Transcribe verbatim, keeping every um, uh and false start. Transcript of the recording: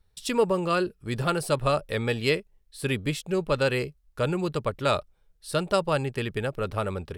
పశ్చిమ బంగాల్ విధానసభ ఎమ్మెల్యే శ్రీ బిష్ణు పద రే కన్నుమూత పట్ల సంతాపాన్ని తెలిపిన ప్రధానమంత్రి